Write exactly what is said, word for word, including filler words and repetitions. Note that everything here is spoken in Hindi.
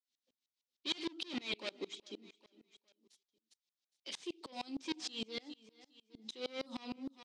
ये रुकिए, मैं एक और पूछती हूँ, ऐसी कौन सी चीज है जो हम